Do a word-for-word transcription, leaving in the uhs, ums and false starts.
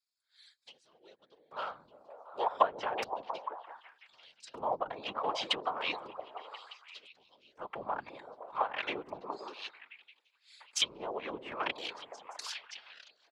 这次我也不懂了，我换家这个地方，这老板一口气就答应了，这一个不买呀，买了又怎么？今年我又去买衣服。